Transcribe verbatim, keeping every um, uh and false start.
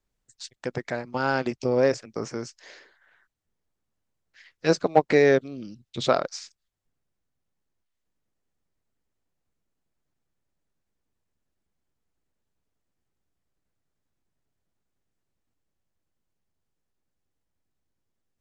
que te cae mal y todo eso. Entonces, es como que, mm, tú sabes.